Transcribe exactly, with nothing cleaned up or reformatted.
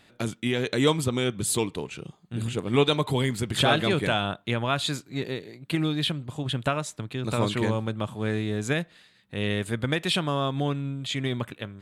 אז היא היום זמרת בסול טורצ'ר. אני חושב, אני לא יודע מה קורה עם זה בכלל גם כן. שאלתי אותה, היא אמרה שכאילו יש שם בחור בשם טרס, אתה מכיר טרס שהוא עומד מאחורי זה, ובאמת יש שם המון שינויים, הם